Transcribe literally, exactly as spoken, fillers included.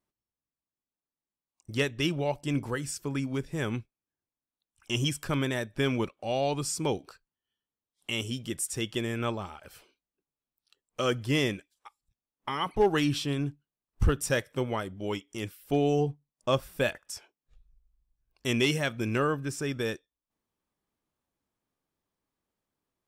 Yet they walk in gracefully with him, and he's coming at them with all the smoke, and he gets taken in alive. Again, Operation Protect the White Boy in full effect. And they have the nerve to say that